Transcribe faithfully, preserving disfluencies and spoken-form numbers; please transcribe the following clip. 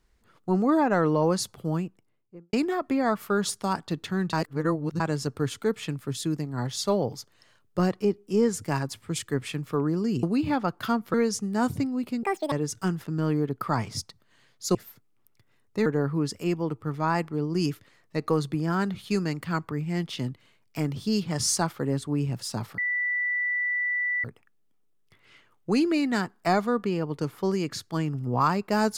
When we're at our lowest point, it may not be our first thought to turn to Ayurveda as a prescription for soothing our souls, but it is God's prescription for relief. We have a comfort. There is nothing we can do that is unfamiliar to Christ. So there who is able to provide relief that goes beyond human comprehension, and he has suffered as we have suffered. We may not ever be able to fully explain why God's